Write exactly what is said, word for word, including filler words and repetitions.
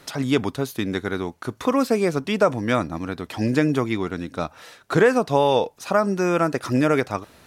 잘 이해 못할 수도 있는데 그래도 그 프로 세계에서 뛰다 보면 아무래도 경쟁적이고 이러니까 그래서 더 사람들한테 강렬하게 다가